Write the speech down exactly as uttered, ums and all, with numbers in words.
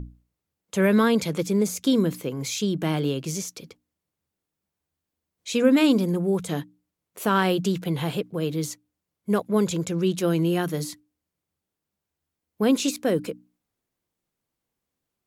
to remind her that in the scheme of things she barely existed. She remained in the water, thigh deep in her hip waders, not wanting to rejoin the others. When she spoke, it